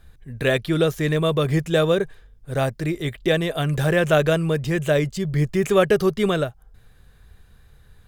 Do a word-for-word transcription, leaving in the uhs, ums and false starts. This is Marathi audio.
ड्रॅक्युला सिनेमा बघितल्यावर रात्री एकट्याने अंधाऱ्या जागांमध्ये जायची भीतीच वाटत होती मला.